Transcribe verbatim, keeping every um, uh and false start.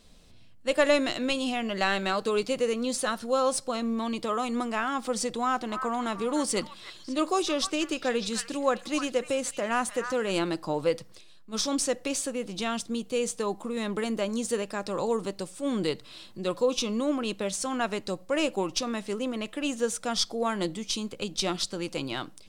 Dhe kalojmë menjëherë në lajme. Autoritetet e New South Wales po e monitorojnë më nga afër situatën e koronavirusit, ndërkohë që shteti ka regjistruar tridhjetë e pesë raste të reja me Covid. Më shumë se pesëdhjetë e gjashtë mijë teste u kryen brenda njëzet e katër orëve të fundit, ndërkohë që numri i personave të prekur që me fillimin e krizës ka shkuar në dyqind e gjashtëdhjetë e një.